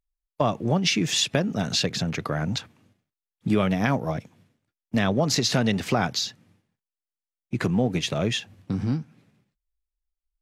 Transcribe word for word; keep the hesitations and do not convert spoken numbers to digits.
But once you've spent that six hundred grand, you own it outright. Now, once it's turned into flats, you can mortgage those. Mm-hmm.